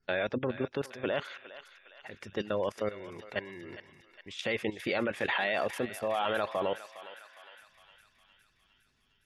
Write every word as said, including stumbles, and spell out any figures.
فيعتبر بلوت تويست في الاخر. حته اللي هو اصلا كان مش شايف ان في امل في الحياه اصلا، بس هو عملها وخلاص.